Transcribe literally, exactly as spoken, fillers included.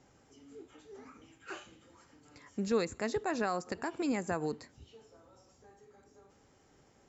джой скажи пожалуйста как меня зовут